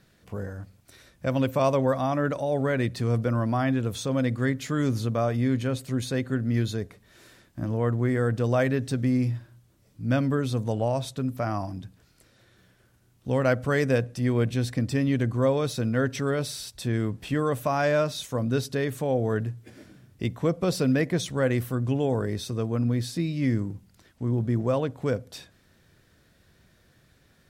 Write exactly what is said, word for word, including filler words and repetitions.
Prayer. Heavenly Father, we're honored already to have been reminded of so many great truths about you just through sacred music. And Lord, we are delighted to be members of the lost and found. Lord, I pray that you would just continue to grow us and nurture us, to purify us from this day forward, equip us and make us ready for glory so that when we see you, we will be well equipped.